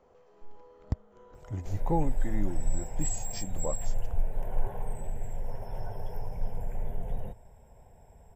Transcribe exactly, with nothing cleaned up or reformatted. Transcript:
Ледниковый период две тысячи двадцать.